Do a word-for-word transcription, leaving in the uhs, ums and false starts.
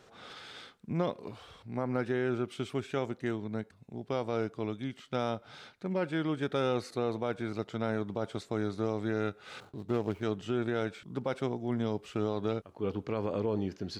No, mam nadzieję, że przyszłościowy kierunek, uprawa ekologiczna. Tym bardziej ludzie teraz coraz bardziej zaczynają dbać o swoje zdrowie, zdrowo się odżywiać, dbać ogólnie o przyrodę. Akurat uprawa aronii w tym